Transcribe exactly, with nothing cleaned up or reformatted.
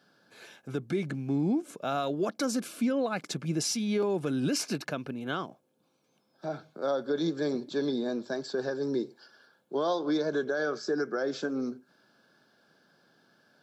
The big move. Uh, what does it feel like to be the C E O of a listed company now? Uh, uh, good evening, Jimmy, and thanks for having me. Well, we had a day of celebration